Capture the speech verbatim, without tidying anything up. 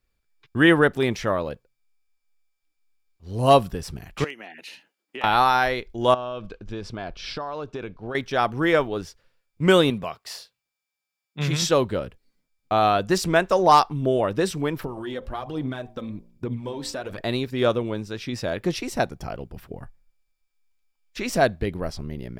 Rhea Ripley and Charlotte. Love this match. Great match. Yeah. I loved this match. Charlotte did a great job. Rhea was million bucks. Mm-hmm. She's so good. Uh, this meant a lot more. This win for Rhea probably meant the, the most out of any of the other wins that she's had, because she's had the title before. She's had big WrestleMania